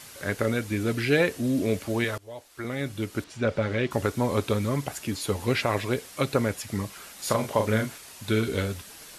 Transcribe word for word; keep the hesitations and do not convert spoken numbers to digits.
Internet des objets où on pourrait avoir plein de petits appareils complètement autonomes parce qu'ils se rechargeraient automatiquement, sans problème de, euh,